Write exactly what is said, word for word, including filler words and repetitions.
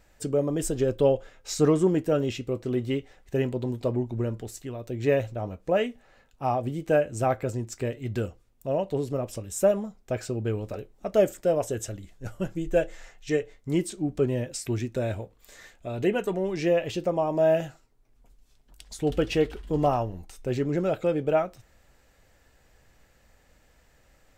si budeme myslet, že je to srozumitelnější pro ty lidi, kterým potom tu tabulku budeme posílat. Takže dáme play a vidíte zákaznické I D. No, to, co jsme napsali sem, tak se objevilo tady. A to je, to je vlastně celý. Víte, že nic úplně složitého. Dejme tomu, že ještě tam máme sloupeček amount. Takže můžeme takhle vybrat.